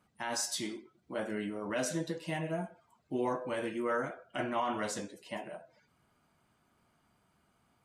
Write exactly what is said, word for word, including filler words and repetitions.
as to whether you're a resident of Canada or whether you are a non-resident of Canada.